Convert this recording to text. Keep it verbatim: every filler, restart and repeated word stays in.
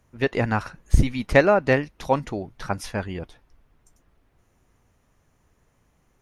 wird er nach Civitella del Tronto transferiert.